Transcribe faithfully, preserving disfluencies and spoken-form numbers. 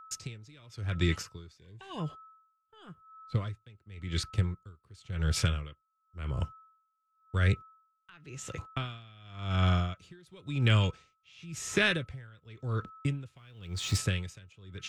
T M Z also had the exclusive. Oh. Huh. So I think maybe just Kim or Kris Jenner sent out a memo. Right? Obviously. Uh, here's what we know. She said apparently, or in the filings, she's saying essentially that